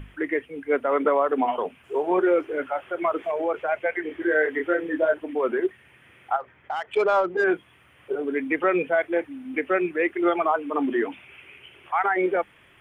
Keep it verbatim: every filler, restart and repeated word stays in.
அப்ளிகேஷனுக்கு தகுந்தவாறு மாறும். ஒவ்வொரு கஸ்டமருக்கும் ஒவ்வொரு சேட்டலைட்டும் டிஃப்ரெண்ட் இதாக இருக்கும்போது ஆக்சுவலாக வந்து டிஃப்ரெண்ட் சேட்டலைட் டிஃப்ரெண்ட் வெஹிக்கிள் வேணும் லான்ச் பண்ண முடியும். ஆனால் இங்கே